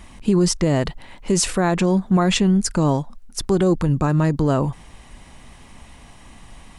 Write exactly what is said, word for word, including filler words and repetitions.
He was dead, his fragile Martian skull split open by my blow.